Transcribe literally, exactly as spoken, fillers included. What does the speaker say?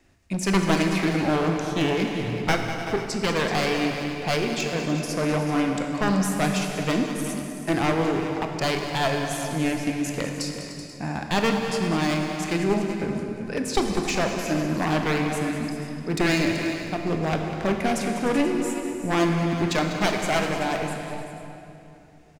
Instead of running through them all here, I've put together a page over on soyohome dot com slash events, and I will update as new things get uh, added to my schedule. It's just bookshops and libraries, and we're doing a couple of live podcast recordings. One which I'm quite excited about is